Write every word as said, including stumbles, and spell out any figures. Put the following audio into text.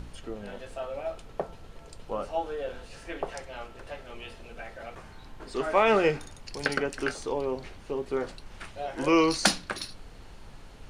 screwing up. I just thought about it. What? Just hold it in. It's just gonna be techno, the techno music in the background. So finally, when you get this oil filter loose,